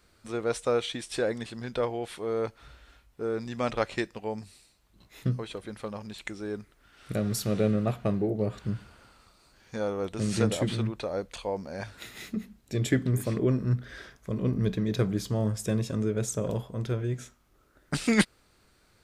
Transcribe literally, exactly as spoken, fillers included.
Silvester schießt hier eigentlich im Hinterhof äh, äh, niemand Raketen rum. Habe ich auf jeden Fall noch nicht gesehen. Da müssen wir deine Nachbarn beobachten. Ja, weil das Und ist ja der Typen, absolute Albtraum, ey. Den Typen von unten, von unten mit dem Etablissement, ist der nicht an Silvester auch unterwegs?